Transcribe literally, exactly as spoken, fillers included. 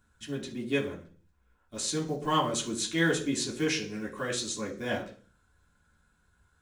to be given. A simple promise would scarce be sufficient in a crisis like that.